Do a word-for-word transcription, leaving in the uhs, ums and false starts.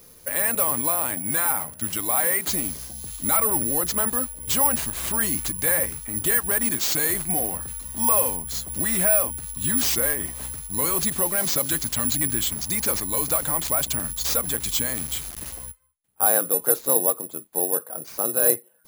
And online now through July eighteenth. Not a rewards member? Join for free today and get ready to save more. Lowe's, we help, you save. Loyalty program subject to terms and conditions. Details at Lowe's dot com slash terms. Subject to change. Hi, I'm Bill Crystal. Welcome to Bulwark on Sunday.